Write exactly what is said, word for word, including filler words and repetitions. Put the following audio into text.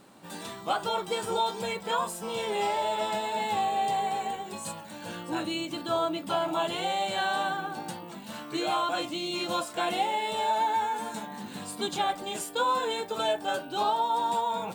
во двор, где злобный пес не лезь. Увидев домик Бармалея, ты обойди его скорее. Стучать не стоит в этот дом,